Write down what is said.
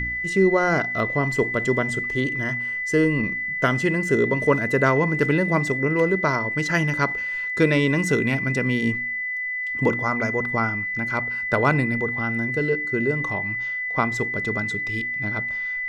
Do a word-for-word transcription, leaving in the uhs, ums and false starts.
ที่ชื่อว่าความสุขปัจจุบันสุทธินะซึ่งตามชื่อหนังสือบางคนอาจจะเดาว่ามันจะเป็นเรื่องความสุขล้วนๆหรือเปล่าไม่ใช่นะครับคือในหนังสือเนี่ยมันจะมีบทความหลายบทความนะครับแต่ว่าหนึ่งในบทความนั้นก็คือเรื่องของความสุขปัจจุบันสุทธินะครับ